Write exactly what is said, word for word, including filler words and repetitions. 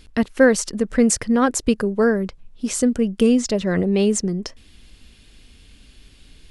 At first, the prince could not speak a word. He simply gazed at her in amazement.